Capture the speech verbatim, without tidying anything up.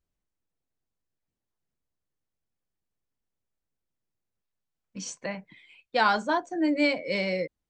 İşte ya zaten hani